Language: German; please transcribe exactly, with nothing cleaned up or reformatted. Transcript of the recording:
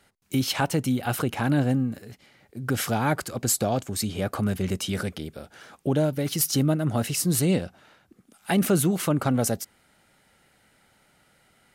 Ich hatte die Afrikanerin gefragt, ob es dort, wo sie herkomme, wilde Tiere gebe oder welches Tier man am häufigsten sehe. Ein Versuch von Konversation.